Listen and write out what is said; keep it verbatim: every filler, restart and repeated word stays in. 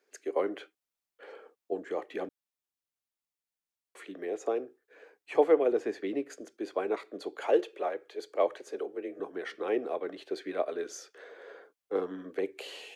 geräumt. Und ja, die haben viel mehr sein. Ich hoffe mal, dass es wenigstens bis Weihnachten so kalt bleibt. Es braucht jetzt nicht unbedingt noch mehr schneien, aber nicht, dass wieder alles ähm, weg